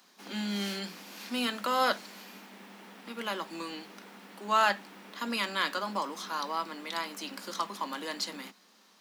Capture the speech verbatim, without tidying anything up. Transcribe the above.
อืมไม่งั้นก็ไม่เป็นไรหรอกมึงกูว่าถ้าไม่งั้นน่ะก็ต้องบอกลูกค้าว่ามันไม่ได้จริงๆคือเขาเพิ่งขอมาเลื่อนใช่ไหม